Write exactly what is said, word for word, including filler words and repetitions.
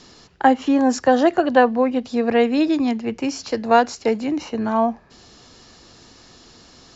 афина скажи когда будет евровидение две тысячи двадцать один финал